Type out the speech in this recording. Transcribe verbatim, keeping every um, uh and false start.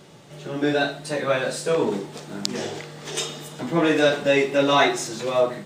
Do you want to move that, take away that stool? Um, yeah. And probably the, the, the lights as well.